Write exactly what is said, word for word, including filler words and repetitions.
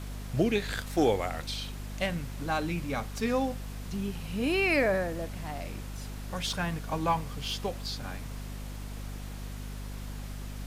Moedig voorwaarts. En La Lydia Til, die heerlijkheid, waarschijnlijk allang gestopt zijn.